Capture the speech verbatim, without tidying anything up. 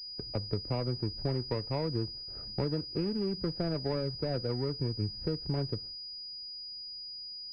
of the province's twenty-four colleges, more than eighty-eight percent of oil guys are working within six months of